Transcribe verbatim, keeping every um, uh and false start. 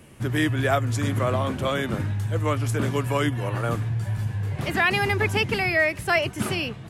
The people you haven't seen for a long time, and everyone's just in a good vibe going around. Is there anyone in particular you're excited to see?